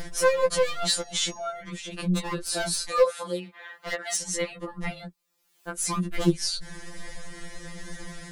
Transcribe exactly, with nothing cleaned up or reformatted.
Simultaneously, she wondered if she could do it so skillfully that Missus Abraham may not see the peace.